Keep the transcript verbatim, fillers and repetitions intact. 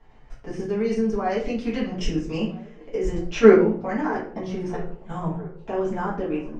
This is the reasons why I think you didn't choose me. Is it true or not? And she was like, no, that was not the reason.